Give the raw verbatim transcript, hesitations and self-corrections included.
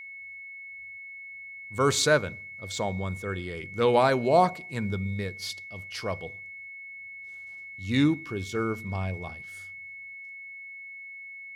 Verse seven of Psalm one thirty-eight, though I walk in the midst of trouble, you preserve my life.